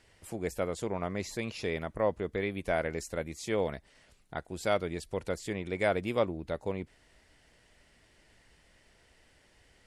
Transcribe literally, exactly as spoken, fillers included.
fuga è stata solo una messa in scena proprio per evitare l'estradizione. Accusato di esportazione illegale di valuta con il